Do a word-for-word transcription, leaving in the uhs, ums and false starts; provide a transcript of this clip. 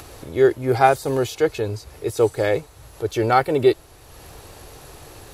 you're, you have some restrictions. It's okay, but you're not going to get